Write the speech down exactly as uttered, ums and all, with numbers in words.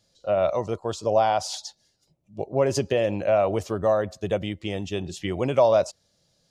uh, over the course of the last, what has it been uh, with regard to the W P Engine dispute? When did all that start?